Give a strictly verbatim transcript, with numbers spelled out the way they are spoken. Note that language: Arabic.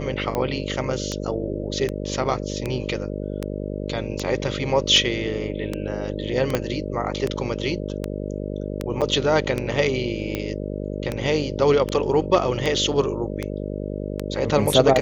من حوالي خمس او ست سبع سنين كده. كان ساعتها في ماتش لل- لريال مدريد مع اتلتيكو مدريد، والماتش ده كان نهائي كان نهائي دوري ابطال اوروبا او نهائي السوبر الاوروبي. ساعتها كان الماتش ده سبعة